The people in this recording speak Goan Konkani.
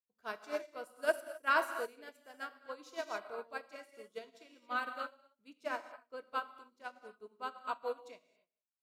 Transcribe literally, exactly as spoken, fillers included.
सुखाचेर कसलोच त्रास करिनासतना पयशे वाटोवपाचे सृजनशील मार्ग विचार करपाक तुमच्या कुटुंबाक आपोवचे.